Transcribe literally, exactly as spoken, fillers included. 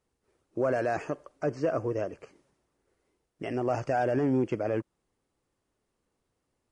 ولا لاحق أجزأه ذلك، لأن الله تعالى لم يوجب على